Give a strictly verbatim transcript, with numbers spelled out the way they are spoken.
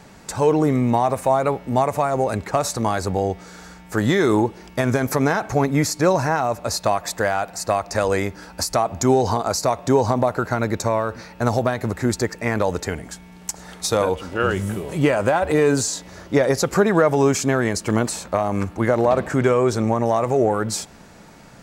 totally modifiable, modifiable and customizable for you, and then from that point you still have a stock Strat, stock Tele, a stock dual, a stock dual humbucker kind of guitar, and a whole bank of acoustics and all the tunings. So that's very cool. Yeah, that is, yeah, it's a pretty revolutionary instrument. Um, we got a lot of kudos and won a lot of awards.